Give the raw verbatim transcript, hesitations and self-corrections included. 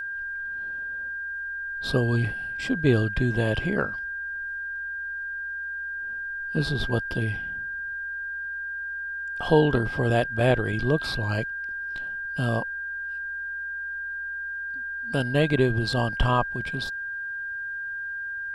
So we should be able to do that here. This is what the holder for that battery looks like. Now, the negative is on top, which is